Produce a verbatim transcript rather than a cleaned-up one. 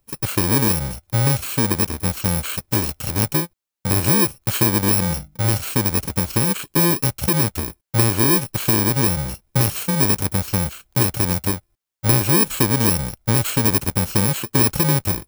Bonjour, c'est William. Merci de votre confiance et à très bientôt.